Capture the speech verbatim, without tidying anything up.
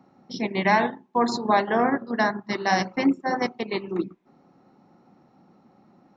general por su valor durante la defensa de Peleliu.